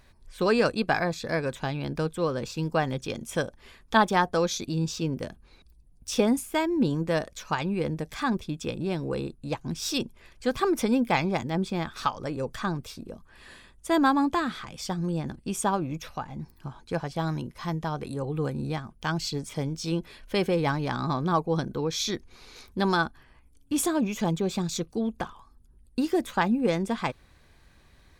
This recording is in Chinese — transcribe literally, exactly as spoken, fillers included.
所有一百二十二个船员都做了新冠的检测，大家都是阴性的。前三名的船员的抗体检验为阳性，就他们曾经感染，他们现在好了，有抗体哦。在茫茫大海上面呢，一艘渔船哦，就好像你看到的游轮一样，当时曾经沸沸扬扬哦，闹过很多事。那么一艘渔船就像是孤岛，一个船员在海